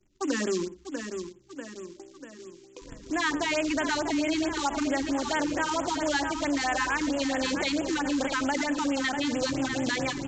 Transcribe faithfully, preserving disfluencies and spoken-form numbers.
baru, baru, baru, baru. Nah, kayak yang kita tahu sendiri nih Sobat Penjas Muter, kalau populasi kendaraan di Indonesia ini semakin bertambah dan peminatnya juga semakin banyak.